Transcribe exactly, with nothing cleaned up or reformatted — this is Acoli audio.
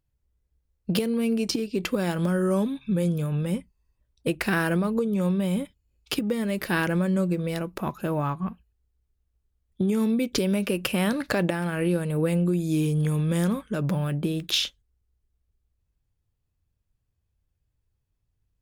Gin weng gitye ki twero marom me nyome i kare ma gunyome ki bene i kare ma nongo gimito poke woko. Nyom bitime keken ka dano aryo-ni weng guyeyo nyom meno labongo dic.